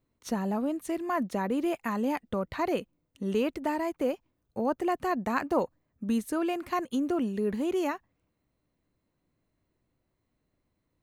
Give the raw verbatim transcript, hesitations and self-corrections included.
ᱪᱟᱞᱟᱣᱮᱱ ᱥᱮᱨᱢᱟ ᱡᱟᱹᱲᱤᱨᱮ ᱟᱞᱮᱭᱟᱜ ᱴᱚᱴᱷᱟᱨᱮ ᱞᱮᱴ ᱫᱟᱨᱟᱭᱛᱮ ᱚᱛ ᱞᱟᱛᱟᱨ ᱫᱟᱜ ᱫᱚ ᱵᱤᱥᱟᱹᱣ ᱞᱮᱱᱠᱷᱟᱱ ᱤᱧ ᱫᱚ ᱞᱟᱹᱲᱦᱟᱹᱭ ᱨᱮᱭᱟᱜ